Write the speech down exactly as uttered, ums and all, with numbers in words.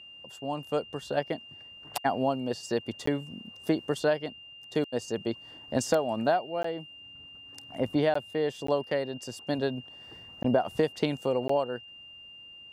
one foot per second, count one Mississippi, two feet per second, two Mississippi, and so on. That way, if you have fish located, suspended in about fifteen foot of water,